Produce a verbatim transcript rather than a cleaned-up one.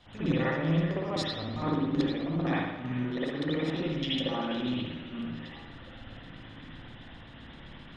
Quindi veramente questo è un modo che secondo me le fotografie digitali